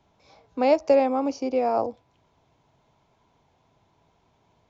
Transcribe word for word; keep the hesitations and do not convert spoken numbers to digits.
моя вторая мама сериал